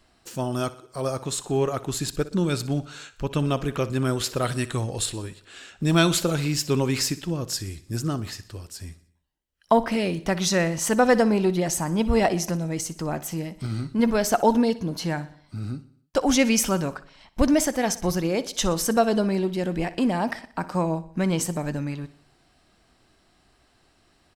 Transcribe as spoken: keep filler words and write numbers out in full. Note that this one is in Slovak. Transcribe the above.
ale ako skôr akúsi spätnú väzbu, potom napríklad nemajú strach niekoho osloviť. Nemajú strach ísť do nových situácií, neznámych situácií. OK, takže sebavedomí ľudia sa neboja ísť do novej situácie, uh-huh. neboja sa odmietnutia. Uh-huh. To už je výsledok. Poďme sa teraz pozrieť, čo sebavedomí ľudia robia inak ako menej sebavedomí ľudia.